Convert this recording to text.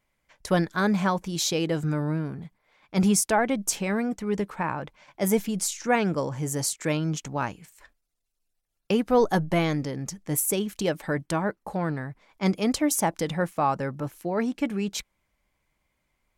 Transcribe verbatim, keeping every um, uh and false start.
to an unhealthy shade of maroon, and he started tearing through the crowd as if he'd strangle his estranged wife. April abandoned the safety of her dark corner and intercepted her father before he could reach